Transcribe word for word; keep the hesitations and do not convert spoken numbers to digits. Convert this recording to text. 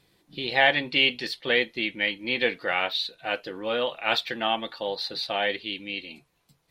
He had indeed displayed the magnetograph at the Royal Astronomical Society meeting.